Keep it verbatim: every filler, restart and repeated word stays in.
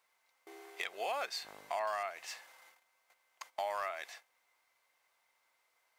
It was. All right. All right.